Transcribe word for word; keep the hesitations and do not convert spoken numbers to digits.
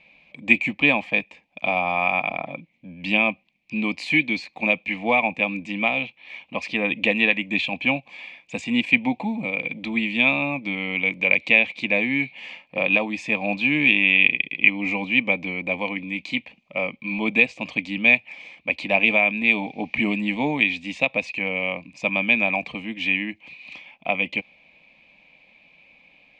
décuplé en fait, à bien au-dessus de ce qu'on a pu voir en termes d'image lorsqu'il a gagné la Ligue des Champions. Ça signifie beaucoup euh, d'où il vient, de la, de la carrière qu'il a eue, euh, là où il s'est rendu, et, et aujourd'hui bah, de, d'avoir une équipe euh, modeste, entre guillemets, bah, qu'il arrive à amener au, au plus haut niveau. Et je dis ça parce que ça m'amène à l'entrevue que j'ai eue avec